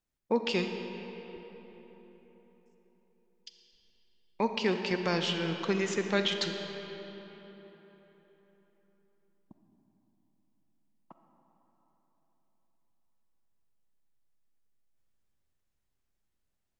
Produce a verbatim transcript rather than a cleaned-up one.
Ok, ok, ok, bah je connaissais pas du tout.